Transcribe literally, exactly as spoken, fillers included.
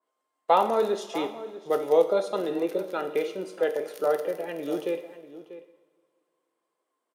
Palm oil is cheap, but workers on illegal plantations get exploited and used.